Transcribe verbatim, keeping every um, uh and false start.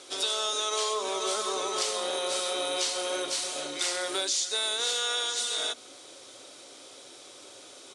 نوشتم